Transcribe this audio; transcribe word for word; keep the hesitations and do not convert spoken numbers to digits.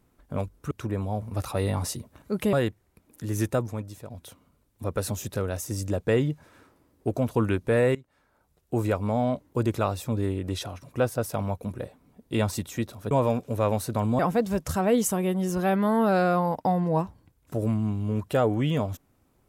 Donc tous les mois, on va travailler ainsi. Okay. Et les étapes vont être différentes. On va passer ensuite à la saisie de la paye, au contrôle de paye, au virement, aux déclarations des, des charges. Donc là, ça, c'est un mois complet. Et ainsi de suite. En fait, on va, on va avancer dans le mois. En fait, votre travail, il s'organise vraiment euh, en, en mois ? Pour mon cas, oui. En,